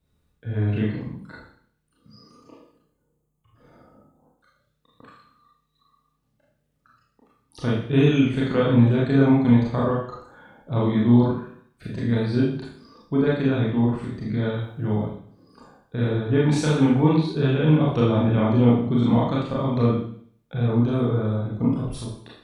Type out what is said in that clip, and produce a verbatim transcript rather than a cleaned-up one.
Ring. طيب ايه الفكرة؟ ان ده كده ممكن يتحرك او يدور في اتجاه زد، وده كده هيدور في اتجاه الواي. آه ليه بنستخدم البونز؟ آه لان افضل عندنا عندنا جزء معقد، فافضل آه وده آه يكون ابسط.